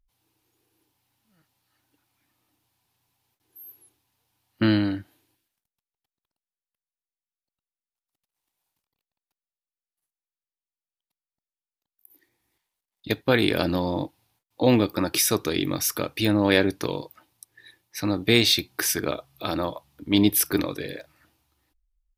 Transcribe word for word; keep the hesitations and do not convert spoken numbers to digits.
うん。やっぱりあの、音楽の基礎といいますか、ピアノをやると、そのベーシックスが、あの、身につくので、